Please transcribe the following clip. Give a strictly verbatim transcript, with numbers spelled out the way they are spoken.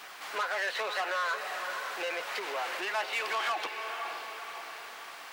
Maka susah na memetua. Viva Gil João.